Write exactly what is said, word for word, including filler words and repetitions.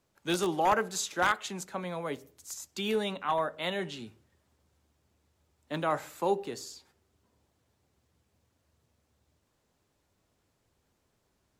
There's a lot of distractions coming our way, stealing our energy and our focus.